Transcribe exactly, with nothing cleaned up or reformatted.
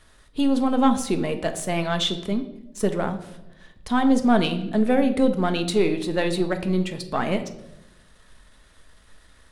"He was one of us who made that saying, I should think," said Ralph. "Time is money, and very good money too, to those who reckon interest by it."